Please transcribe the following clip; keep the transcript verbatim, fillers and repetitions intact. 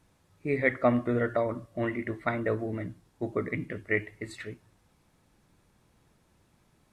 He had come to the town only to find a woman who could interpret history.